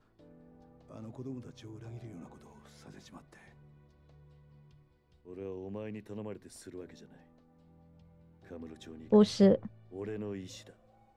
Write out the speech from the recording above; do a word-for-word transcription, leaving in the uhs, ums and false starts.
あの子供たちを裏切るようなことをさせちまって。俺はお前に頼まれてするわけじゃない。カムロ町に俺の意志だ。